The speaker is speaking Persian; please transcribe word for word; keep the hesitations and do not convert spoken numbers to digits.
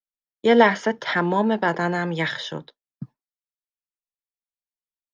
یه لحظه تمام بدنم یخ شد.